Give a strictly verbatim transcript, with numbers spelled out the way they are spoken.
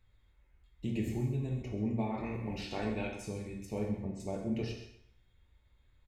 Die gefundenen Tonwaren und Steinwerkzeuge zeugen von zwei unterschiedlichen